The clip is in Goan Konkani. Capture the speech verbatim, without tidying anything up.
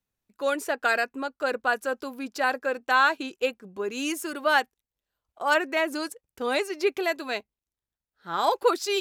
कोण सकारात्मक करपाचो तूं विचार करता ही एक बरी सुरवात. अर्दें झूज थंयच जिखलें तुवें. हांव खोशी.